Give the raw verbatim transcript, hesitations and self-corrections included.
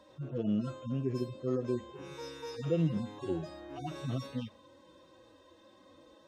ಅದನ್ನು ಹಿಂದೆ ಹಿಡಿದುಕೊಳ್ಳಬೇಕು. ಅದನ್ನು ಬಿಟ್ಟು ಆತ್ಮಹತ್ಯೆ